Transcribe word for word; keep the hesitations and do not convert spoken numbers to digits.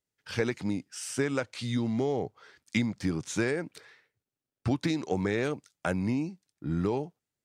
חלק מסלע קיומו, אם תרצה. פוטין אומר, אני לא